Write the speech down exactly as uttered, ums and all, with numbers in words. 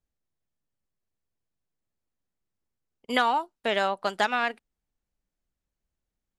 No, pero contame a ver.